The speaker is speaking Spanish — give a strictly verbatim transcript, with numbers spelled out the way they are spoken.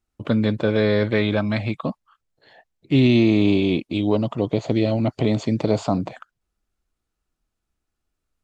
pendiente de, de ir a México y, y bueno, creo que sería una experiencia interesante.